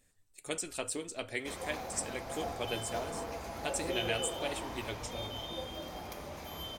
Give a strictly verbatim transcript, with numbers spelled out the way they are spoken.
Die Konzentrationsabhängigkeit des Elektronenpotentials hat sich in der Nernst-Gleichung niedergeschlagen.